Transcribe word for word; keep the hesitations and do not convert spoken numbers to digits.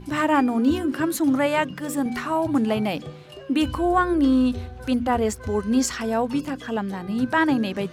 भारा न'नि ओंखाम संग्राया गोजोनथाव मोनलायनाय, बेखौ आंनि पिन्टारेस्ट ब'र्डनि सायाव बिथा खालामनानै बानायनाय बायदि।